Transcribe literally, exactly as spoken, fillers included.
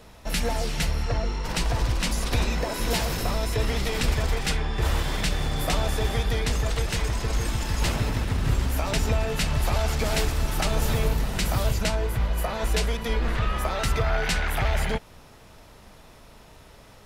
Fast everything, fast guys, fast